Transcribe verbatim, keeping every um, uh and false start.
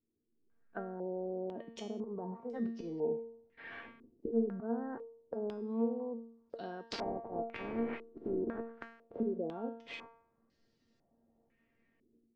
Eee, cara membahasnya begini, coba kamu, eee, pelan-pelan,